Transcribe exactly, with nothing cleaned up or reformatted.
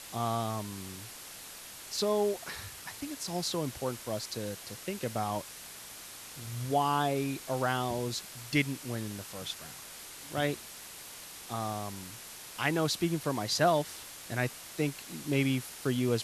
Um, so I think it's also important for us to to think about why Arouse didn't win in the first round, right? Um, I know speaking for myself, and I think maybe for you as